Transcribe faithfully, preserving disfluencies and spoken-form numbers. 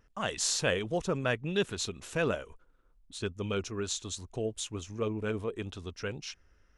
"I say, what a magnificent fellow!" said the motorist as the corpse was rolled over into the trench.